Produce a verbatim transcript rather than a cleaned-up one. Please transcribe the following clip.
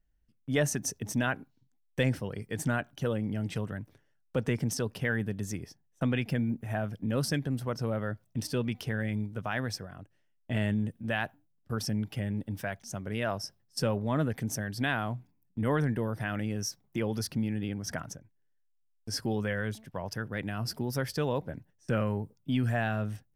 yes, it's it's not, thankfully, it's not killing young children, but they can still carry the disease. Somebody can have no symptoms whatsoever and still be carrying the virus around. And that person can infect somebody else. So one of the concerns now, Northern Door County is the oldest community in Wisconsin. The school there is Gibraltar right now. Schools are still open. So you have